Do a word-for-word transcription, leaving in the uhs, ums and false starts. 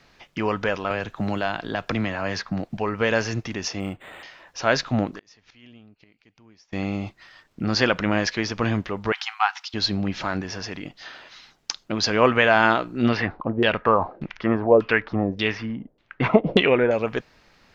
y volverla a ver como la, la primera vez, como volver a sentir ese, ¿sabes? Como de ese feeling que, que tuviste, no sé, la primera vez que viste, por ejemplo, Breaking Bad, que yo soy muy fan de esa serie. Me gustaría volver a, no sé, olvidar todo. ¿Quién es Walter? ¿Quién es Jesse? Y volver a repetir.